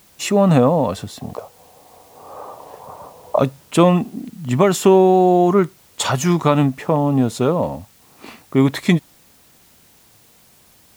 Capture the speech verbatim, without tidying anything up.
시원해요. 하셨습니다. 아, 전 이발소를 자주 가는 편이었어요. 그리고 특히